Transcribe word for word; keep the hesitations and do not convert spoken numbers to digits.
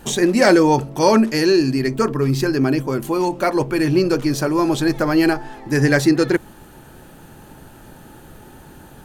En diálogo con el director provincial de Manejo del Fuego, Carlos Pérez Lindo, a quien saludamos en esta mañana desde la ciento tres.